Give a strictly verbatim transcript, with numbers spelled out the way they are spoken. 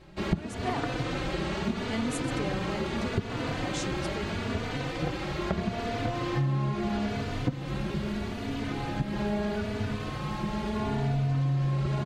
Where's Belle? And Missus Dale went into the parlor as she was bidden.